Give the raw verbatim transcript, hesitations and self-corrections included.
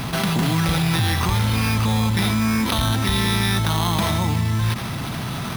无论你困苦贫乏跌倒，